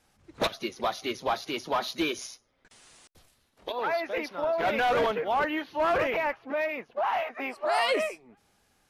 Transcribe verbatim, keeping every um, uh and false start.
Watch this, watch this, watch this, watch this. Oh, why is he floating? Got another one. Why are you floating? Look at Space. Why is he floating?